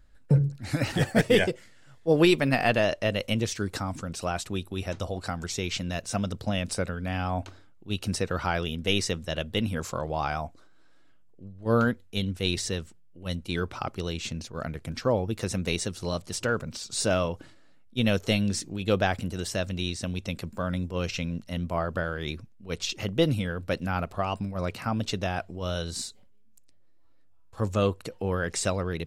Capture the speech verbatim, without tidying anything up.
yeah. Well, we even at a at an industry conference last week, we had the whole conversation that some of the plants that are now we consider highly invasive that have been here for a while weren't invasive when deer populations were under control, because invasives love disturbance. So, you know, things we go back into the seventies and we think of burning bush and, and barberry, which had been here but not a problem. We're like, how much of that was provoked or accelerated